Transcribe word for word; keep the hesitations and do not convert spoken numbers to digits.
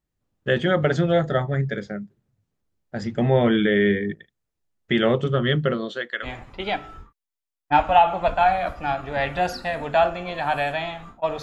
De hecho, me parece uno de los trabajos más interesantes. Así como el de piloto también, pero no sé, creo. ठीक है। यहाँ पर आपको पता है अपना जो एड्रेस है वो डाल देंगे जहाँ रह रहे हैं और